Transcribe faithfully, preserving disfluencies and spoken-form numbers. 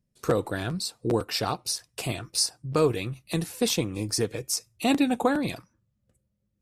programs, workshops, camps, boating and fishing exhibits, and an aquarium.